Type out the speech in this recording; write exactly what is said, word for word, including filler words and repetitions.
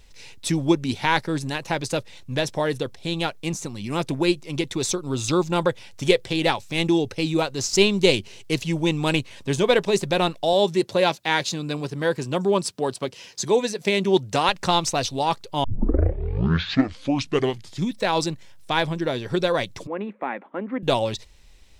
to would-be hackers and that type of stuff. And the best part is they're paying out instantly. You don't have to wait and get to a certain reserve number to get paid out. FanDuel will pay you out the same day if you win money. There's no better place to bet on all of the playoff action than with America's number one sportsbook. So go visit FanDuel.com slash locked on. First bet of up to two thousand five hundred dollars. I heard that right, two thousand five hundred dollars.